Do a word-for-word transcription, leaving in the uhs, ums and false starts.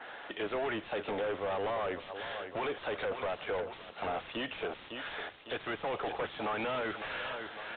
is already taking over our lives. Will it take over our jobs and our futures? It's a rhetorical question, I know.